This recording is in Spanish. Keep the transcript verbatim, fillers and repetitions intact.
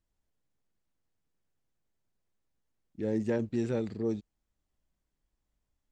Y ahí ya empieza el rollo.